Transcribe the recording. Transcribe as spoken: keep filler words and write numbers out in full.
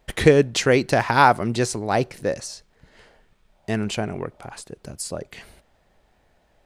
good trait to have. I'm just like this. And I'm trying to work past it. That's like